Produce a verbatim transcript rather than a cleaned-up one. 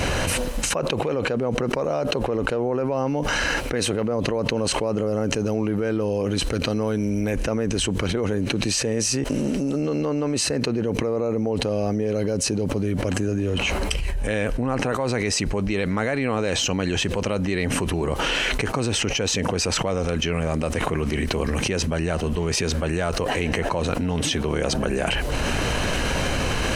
Fatto quello che abbiamo preparato, quello che volevamo, penso che abbiamo trovato una squadra veramente da un livello rispetto a noi nettamente superiore in tutti i sensi. Non, non, non mi sento di rimproverare molto ai miei ragazzi dopo di partita di oggi. Eh, un'altra cosa che si può dire, magari non adesso, meglio si potrà dire in futuro, che cosa è successo in questa squadra tra il girone d'andata e quello di ritorno? Chi ha sbagliato, dove si è sbagliato e in che cosa non si doveva sbagliare?